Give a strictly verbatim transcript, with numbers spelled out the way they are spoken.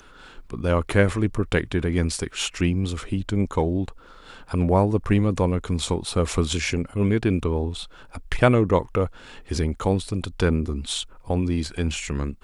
but they are carefully protected against extremes of heat and cold, and while the prima donna consults her physician only at intervals, a piano doctor is in constant attendance on these instruments.